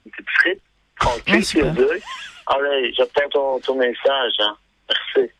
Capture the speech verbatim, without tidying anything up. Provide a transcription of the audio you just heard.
t'es prêt? Tranquille, tu veux dire? Allez, j'attends ton, ton message, hein. Merci.